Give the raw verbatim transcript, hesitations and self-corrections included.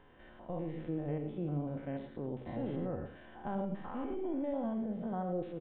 obviously very keen on the French school too. Oh, sure. Um, I didn't realize until I was